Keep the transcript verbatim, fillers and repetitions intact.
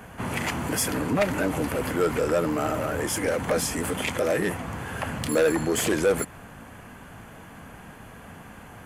Mais c'est normal, un compatriote d'Adalma, il se regarde pas s'il faut tout travailler. Mais elle a dit bosser les œuvres.